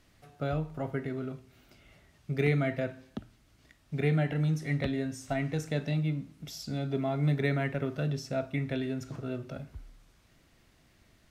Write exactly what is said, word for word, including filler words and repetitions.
Profitable हो। Grey matter, grey matter means intelligence. Scientist कहते हैं कि दिमाग में ग्रे मैटर होता है जिससे आपकी इंटेलिजेंस का पता चलता है।